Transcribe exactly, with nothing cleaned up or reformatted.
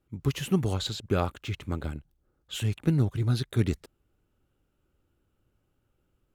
بہٕ چھس نہٕ باسس بیٛاكھ چٹھۍ منگان۔ سُہ ہیٚکہ مےٚ نوکری منٛزٕ کٔڈتھ۔